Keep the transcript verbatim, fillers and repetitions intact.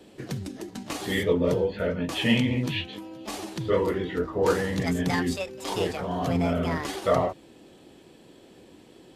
See, the levels haven't changed, so it is recording, and then you click on uh, stop.